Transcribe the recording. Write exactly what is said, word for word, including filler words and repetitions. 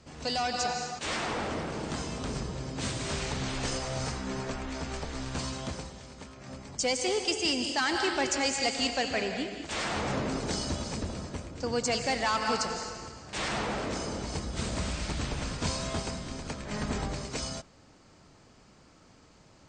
फिर लौट जाओ। जैसे ही किसी इंसान की परछाई इस लकीर पर पड़ेगी तो वो जलकर राख हो जाए।